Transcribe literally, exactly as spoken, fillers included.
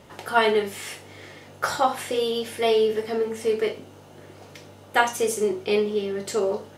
kind of coffee flavour coming through, but that isn't in here at all.